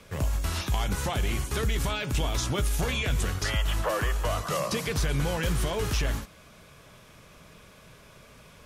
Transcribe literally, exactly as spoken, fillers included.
On Friday, thirty-five plus with free entrance. Beach Party Bucko. Tickets and more info, check